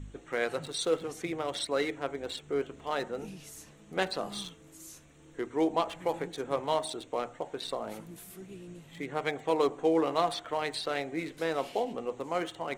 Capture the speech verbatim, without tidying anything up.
The prayer that a certain female slave, having a spirit of python, met us, who brought much profit to her masters by prophesying. She, having followed Paul and us, cried, saying, These men are bondmen of the Most High